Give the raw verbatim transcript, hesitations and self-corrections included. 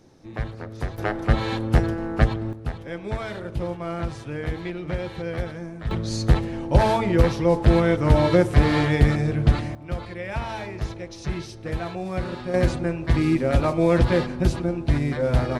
He muerto más de mil veces, hoy os lo puedo decir. No creáis que existe la muerte, es mentira, la muerte es mentira. La...